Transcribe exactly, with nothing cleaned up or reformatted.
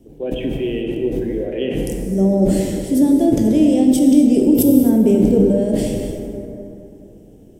What you pay over your head? No, she's under the Tare and Chundri the Uzun Nambe.